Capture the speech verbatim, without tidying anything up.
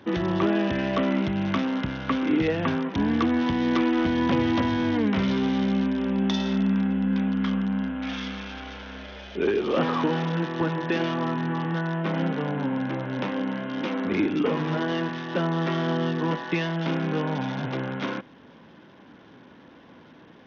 Debajo del puente abandonado, mi lona está goteando.